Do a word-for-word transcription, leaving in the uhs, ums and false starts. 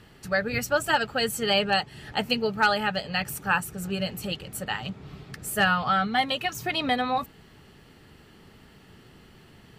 to work. We were supposed to have a quiz today, but I think we'll probably have it in next class because we didn't take it today. So um, my makeup's pretty minimal.